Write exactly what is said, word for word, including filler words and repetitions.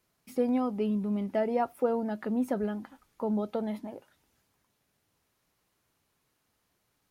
El diseño de indumentaria fue una camisa blanca, con botones negros.